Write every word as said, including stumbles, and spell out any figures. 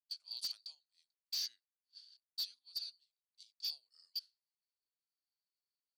然后传到美国去。结果在美国一炮而红。